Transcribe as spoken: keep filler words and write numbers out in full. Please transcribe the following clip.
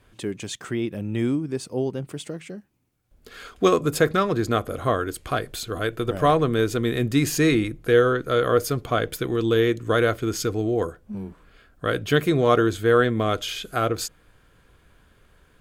to just create anew this old infrastructure? Well, the technology is not that hard. It's pipes, right? The, the right. problem is, I mean, in D C, there are some pipes that were laid right after the Civil War, Ooh. right? Drinking water is very much out of